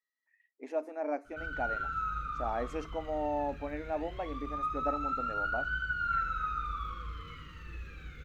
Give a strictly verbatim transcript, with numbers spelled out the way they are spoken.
eso hace una reacción en cadena. O sea, eso es como poner una bomba y empiezan a explotar un montón de bombas.